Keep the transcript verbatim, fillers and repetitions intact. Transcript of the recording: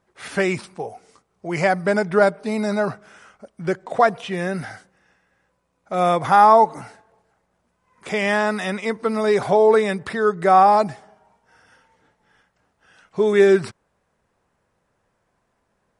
faithful. We have been addressing in a, the question of how can an infinitely holy and pure God, who is